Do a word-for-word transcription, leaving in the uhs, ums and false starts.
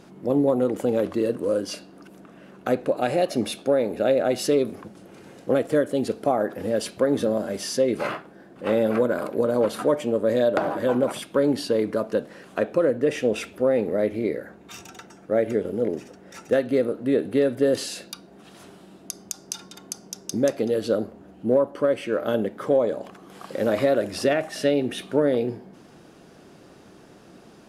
One more little thing I did was I, put, I had some springs. I, I save, when I tear things apart and it has springs on it, I save them. And what I, what I was fortunate of, I had, I had enough springs saved up that I put an additional spring right here. Right here, the little, that give, give this mechanism more pressure on the coil. And I had exact same spring